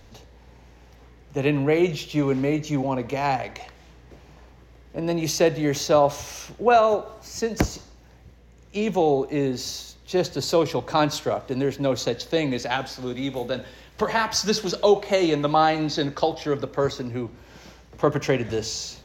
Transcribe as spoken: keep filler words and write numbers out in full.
that enraged you and made you want to gag. And then you said to yourself, well, since evil is just a social construct and there's no such thing as absolute evil, then perhaps this was okay in the minds and culture of the person who perpetrated this.